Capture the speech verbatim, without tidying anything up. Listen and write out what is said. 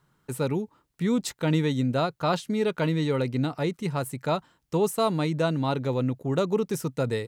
ಹೆಸರು ಫ್ಯೂಛ್ ಕಣಿವೆಯಿಂದ ಕಾಶ್ಮೀರ ಕಣಿವೆಯೊಳಗಿನ ಐತಿಹಾಸಿಕ ತೋಸಾ ಮೈದಾನ್ ಮಾರ್ಗವನ್ನು ಕೂಡ ಗುರುತಿಸುತ್ತದೆ.